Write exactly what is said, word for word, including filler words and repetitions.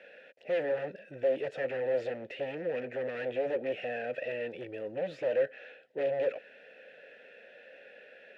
Hey everyone, the It's Our Journalism team wanted to remind you that we have an email newsletter where you can get